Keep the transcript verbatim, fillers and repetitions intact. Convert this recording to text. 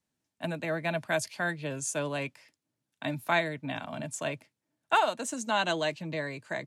and that they were going to press charges. So, like, I'm fired now. And it's like, oh, this is not a legendary Craig